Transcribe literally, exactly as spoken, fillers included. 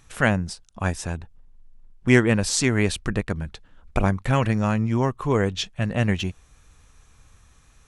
"Friends," I said, "we are in a serious predicament, but I'm counting on your courage and energy."